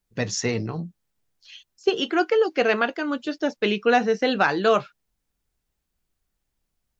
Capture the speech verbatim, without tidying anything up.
per se, ¿no? Sí, y creo que lo que remarcan mucho estas películas es el valor